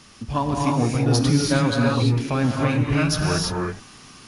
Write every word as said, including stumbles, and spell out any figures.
Policy for Windows two thousand eight Fine Grained Password.